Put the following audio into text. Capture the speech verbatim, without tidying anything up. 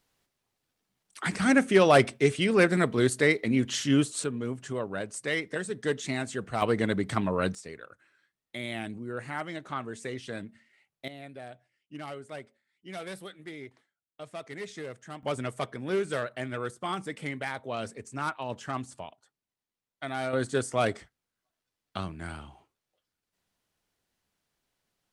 I kind of feel like if you lived in a blue state and you choose to move to a red state, there's a good chance you're probably going to become a red stater. And we were having a conversation and, uh, you know, I was like, you know, this wouldn't be a fucking issue if Trump wasn't a fucking loser. And the response that came back was, it's not all Trump's fault. And I was just like, oh no.